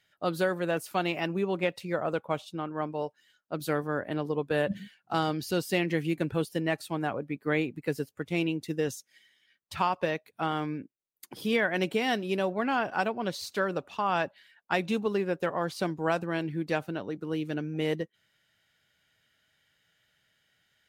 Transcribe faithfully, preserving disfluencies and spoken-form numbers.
Observer. That's funny. And we will get to your other question on Rumble Observer in a little bit. Um, so Sandra, if you can post the next one, that would be great because it's pertaining to this topic um, here. And again, you know, we're not, I don't want to stir the pot. I do believe that there are some brethren who definitely believe in a mid